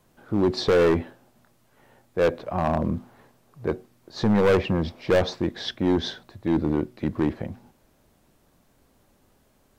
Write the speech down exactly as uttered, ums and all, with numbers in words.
who would say that um, that simulation is just the excuse to do the debriefing.